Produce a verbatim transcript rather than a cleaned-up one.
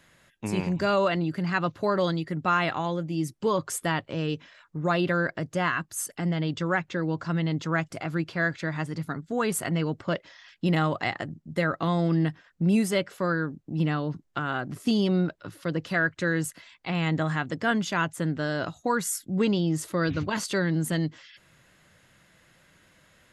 So you can go and you can have a portal and you can buy all of these books that a writer adapts, and then a director will come in and direct. Every character has a different voice, and they will put, you know, uh, their own music for, you know, uh, the theme for the characters, and they'll have the gunshots and the horse whinnies for the Westerns. And